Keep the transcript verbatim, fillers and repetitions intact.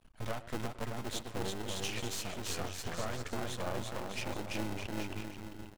and after the body was closed, she sat there, crying to herself, she was a Jew.